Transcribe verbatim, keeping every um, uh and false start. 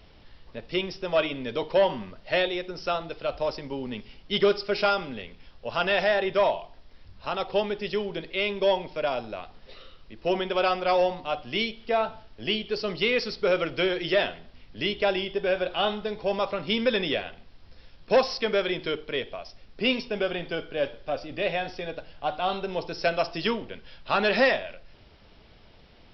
När pingsten var inne, då kom härlighetens ande för att ta sin boning i Guds församling. Och han är här idag. Han har kommit till jorden en gång för alla. Vi påminner varandra om att lika lite som Jesus behöver dö igen, lika lite behöver anden komma från himmelen igen. Påsken behöver inte upprepas. Pingsten behöver inte upprepas i det hänseendet att anden måste sändas till jorden. Han är här.